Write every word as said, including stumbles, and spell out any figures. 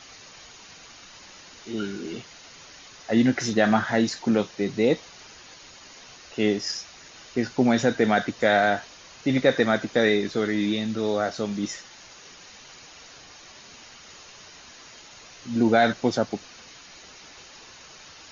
Eh, hay uno que se llama High School of the Dead, que es, que es como esa temática, típica temática de sobreviviendo a zombies. Lugar posapo-